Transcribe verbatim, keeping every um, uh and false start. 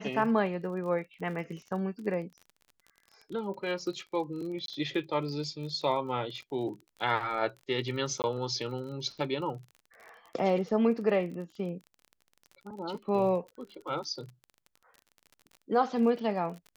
o Sim. tamanho do WeWork, né? Mas eles são muito grandes. Não, eu conheço, tipo, alguns escritórios assim só, mas, tipo, a ter a dimensão assim, eu não sabia, não. É, eles são muito grandes, assim. Caraca, Tipo, pô, que massa. nossa, é muito legal.